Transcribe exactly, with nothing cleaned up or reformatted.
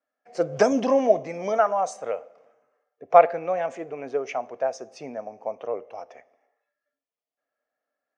Să dăm drumul din mâna noastră. De parcă noi am fi Dumnezeu și am putea să ținem în control toate.